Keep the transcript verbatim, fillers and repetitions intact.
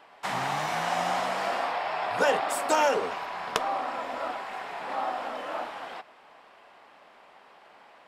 Verkställ!